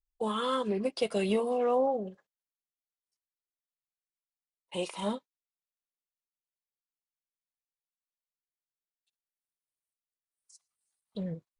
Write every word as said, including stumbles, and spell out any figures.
Wow, bạn biết chơi cờ vua luôn? Thiệt hả? Ừm.